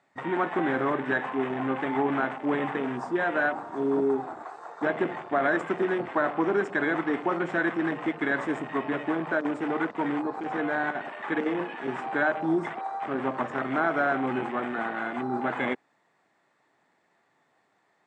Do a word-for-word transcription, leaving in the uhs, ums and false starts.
Fui marco un error ya que no tengo una cuenta iniciada, eh, ya que para esto tienen, para poder descargar de Quadrashare tienen que crearse su propia cuenta. Yo se lo recomiendo que se la creen, es gratis, no les va a pasar nada, no les van a, no les va a caer